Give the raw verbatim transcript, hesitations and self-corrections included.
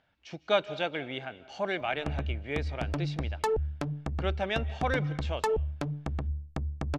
주가 조작을 위한 펄을 마련하기 위해서란 뜻입니다. 그렇다면 펄을 붙여서